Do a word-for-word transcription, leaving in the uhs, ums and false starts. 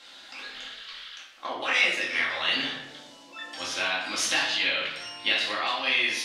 Oh, what is it, Marilyn? What's that? Mustachioed. Yes, we're always